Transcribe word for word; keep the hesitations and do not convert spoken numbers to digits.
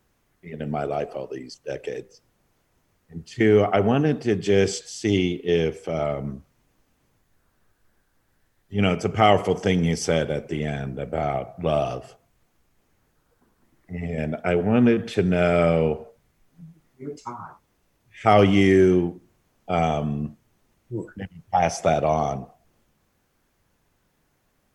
being in my life all these decades. And two, I wanted to just see if, um, you know, it's a powerful thing you said at the end about love. And I wanted to know Your time. how you um, maybe pass that on.